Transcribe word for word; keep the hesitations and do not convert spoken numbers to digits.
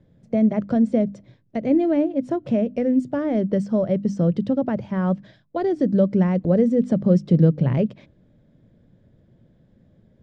than that concept. But anyway, it's okay. It inspired this whole episode to talk about health. What does it look like? What is it supposed to look like?